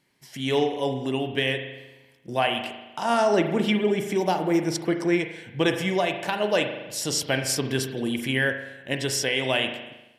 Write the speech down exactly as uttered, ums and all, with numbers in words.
feel a little bit like, ah, uh, like, would he really feel that way this quickly? But if you, like, kind of, like, suspend some disbelief here and just say, like,